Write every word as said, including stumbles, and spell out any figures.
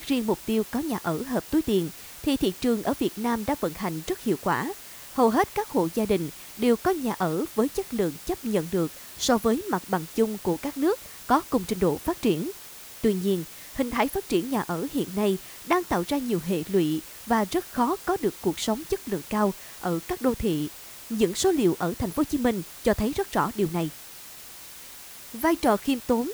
Riêng mục tiêu có nhà ở hợp túi tiền thì thị trường ở Việt Nam đã vận hành rất hiệu quả. Hầu hết các hộ gia đình đều có nhà ở với chất lượng chấp nhận được so với mặt bằng chung của các nước có cùng trình độ phát triển. Tuy nhiên, hình thái phát triển nhà ở hiện nay đang tạo ra nhiều hệ lụy và rất khó có được cuộc sống chất lượng cao ở các đô thị. Những số liệu ở thành phố Hồ Chí Minh cho thấy rất rõ điều này. Vai trò khiêm tốn